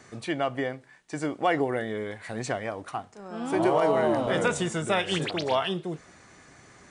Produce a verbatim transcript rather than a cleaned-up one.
你去那边，就是外国人也很想要看，所以就外国人。哎，这其实在印度啊，印度。